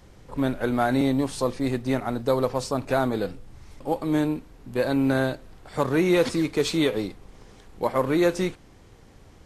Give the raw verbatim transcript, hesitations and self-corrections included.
من علمانيين يفصل فيه الدين عن الدولة فصلا كاملا. أؤمن بأن حريتي كشيعي وحريتي